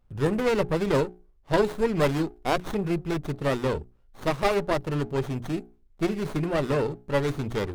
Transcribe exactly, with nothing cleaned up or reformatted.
రెండు వేల పదిలో హౌస్ఫుల్ మరియు యాక్షన్ రీప్లే చిత్రాల్లో సహాయ పాత్రలు పోషించి తిరిగి సినిమాల్లో ప్రవేశించారు.